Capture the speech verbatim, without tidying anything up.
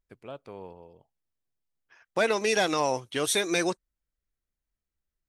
de plato? Bueno, mira, no, yo sé, me gusta